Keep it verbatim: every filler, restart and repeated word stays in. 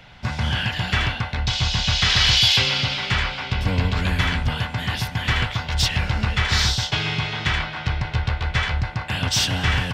Programmed by mathematical terrorists outside